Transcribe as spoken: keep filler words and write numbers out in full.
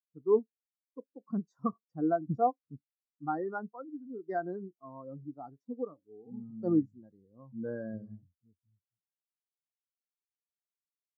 저도 똑똑한 척, 잘난 척, 말만 뻔질르게 하는 어, 연기가 아주 최고라고 음. 덕담해 주신 날이에요. 네. 네.